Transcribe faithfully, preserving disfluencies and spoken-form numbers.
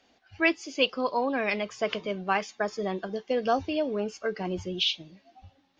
Fritz is a co-owner and executive vice president of the Philadelphia Wings organization.